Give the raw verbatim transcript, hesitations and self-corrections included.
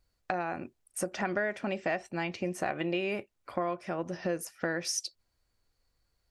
um, September twenty-fifth, nineteen seventy, Coral killed his first